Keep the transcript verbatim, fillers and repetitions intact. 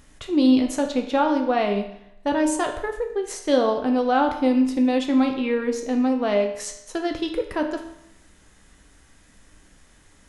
to me in such a jolly way that I sat perfectly still and allowed him to measure my ears and my legs so that he could cut the